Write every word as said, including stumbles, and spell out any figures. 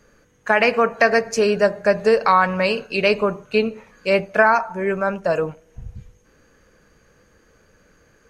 கடைகொட்டகச் செய்தக்கது ஆண்மை இடைகொட்கின் ஏற்றா விழுமம் தரும்.